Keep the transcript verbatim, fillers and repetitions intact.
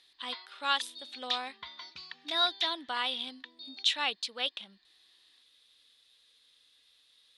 I crossed the floor, knelt down by him, and tried to wake him.